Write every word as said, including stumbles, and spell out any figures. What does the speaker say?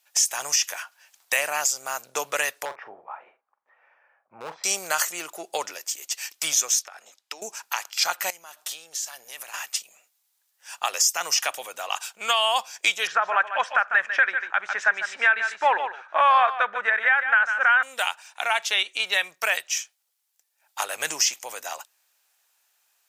Stanuška, teraz ma dobre počúvaj. Musím na chvíľku odletieť. Ty zostaň tu a čakaj ma, kým sa nevrátim. Ale Stanuška povedala, no, ideš zavolať ostatné včely, aby ste sa mi smiali spolu. Ó, to bude riadna sranda, radšej idem preč. Ale Medúšik povedal,